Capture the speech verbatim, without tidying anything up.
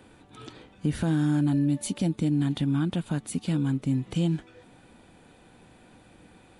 efa nanome antsika ny tenin'Andriamanitra fa antsika mandeha ny tena